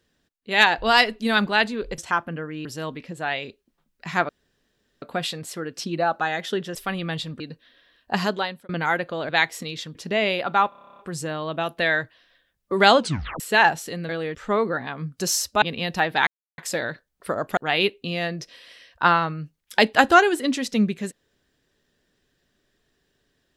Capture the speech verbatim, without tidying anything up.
Yeah. Well, I, you know, I'm glad you it's happened to read Brazil because I have a question sort of teed up. I actually just, funny you mentioned a headline from an article or Vaccination Today about Brazil, about their relative success in the earlier program, despite an anti-vaxxer for a pre- right. And um, I, I thought it was interesting because